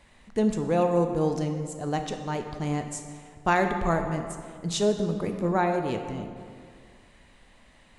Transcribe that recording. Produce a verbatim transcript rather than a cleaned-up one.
Took them to railroad buildings, electric light plants, fire departments, and showed them a great variety of things.